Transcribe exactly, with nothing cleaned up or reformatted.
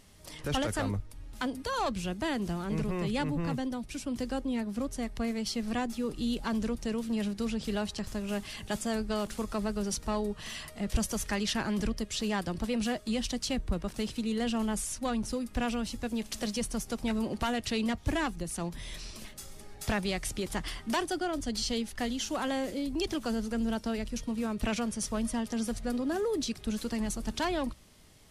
Też Polecam... czekamy. An- dobrze, będą andruty. Mm-hmm, Jabłka mm-hmm. będą w przyszłym tygodniu, jak wrócę, jak pojawię się w radiu, i andruty również w dużych ilościach, także dla całego czwórkowego zespołu e, prosto z Kalisza andruty przyjadą. Powiem, że jeszcze ciepłe, bo w tej chwili leżą na słońcu i prażą się pewnie w czterdziestostopniowym upale, czyli naprawdę są prawie jak z pieca. Bardzo gorąco dzisiaj w Kaliszu, ale nie tylko ze względu na to, jak już mówiłam, prażące słońce, ale też ze względu na ludzi, którzy tutaj nas otaczają,